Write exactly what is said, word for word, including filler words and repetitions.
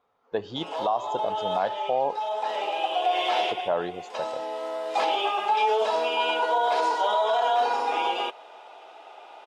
The heat lasted until nightfall to carry his jacket.